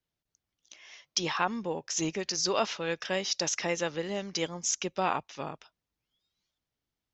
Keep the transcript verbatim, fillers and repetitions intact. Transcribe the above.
Die "Hamburg" segelte so erfolgreich, dass Kaiser Wilhelm deren Skipper abwarb.